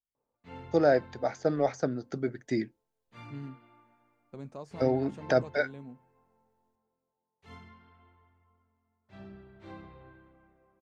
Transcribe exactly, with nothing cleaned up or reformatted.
طلع بتبقى احسن له، احسن من الطب بكتير. امم طب انت اصلا أو عشان برضه طب اكلمه.